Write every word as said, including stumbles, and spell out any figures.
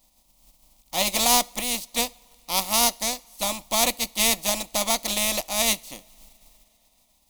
अगिला पृष्ठ अहाँक संपर्क के जनतबक लेल अछि।